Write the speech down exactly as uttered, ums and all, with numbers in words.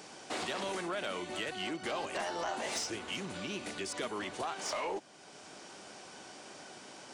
Demo and Reno get you going. I love it. Then you need Discovery Plus. Oh.